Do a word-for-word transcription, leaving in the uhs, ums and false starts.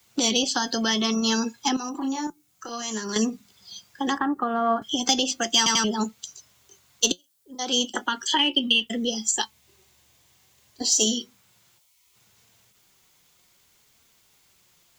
dari suatu badan yang emang punya kewenangan. Karena kan kalau ya tadi seperti yang aku bilang, jadi dari terpaksa ya jadi terbiasa. Itu sih.